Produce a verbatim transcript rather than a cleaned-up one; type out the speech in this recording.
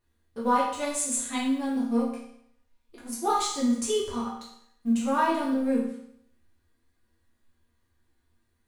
The white dress is hanging on the hook. It was washed in the teapot and dried on the roof.